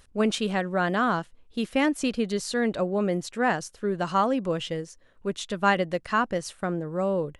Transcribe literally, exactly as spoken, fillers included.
When she had run off, he fancied he discerned a woman's dress through the holly bushes, which divided the coppice from the road.